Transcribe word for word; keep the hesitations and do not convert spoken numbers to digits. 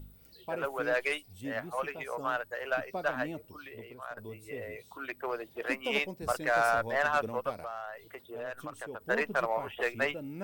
la wadaagay xoolihii oo maaragtay ilaa intaha kulli ay maaragtay kulli ka wada jiran yihiin marka meelahaas oo dhan baa ka jiraan marka tarintan waa u sheegnay